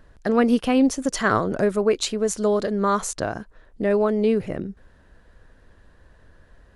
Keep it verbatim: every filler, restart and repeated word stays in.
And when he came to the town over which he was lord and master, no one knew him.